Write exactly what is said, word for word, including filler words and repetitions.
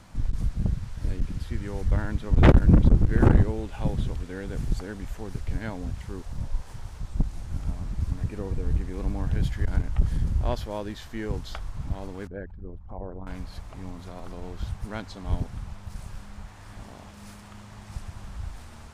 Uh, you can see the old barns over there, and there's a very old house over there that was there before the canal went through. Uh, when I get over there, I'll give you a little more history on it. Also, all these fields, all the way back to those power lines, he owns all those, rents them out.